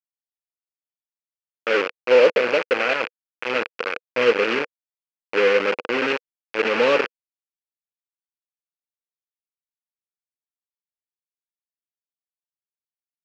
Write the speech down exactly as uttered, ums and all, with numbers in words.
أيوه، هو أصلًا البحث معاه محمد طه إبراهيم ومدبولي ونيمار.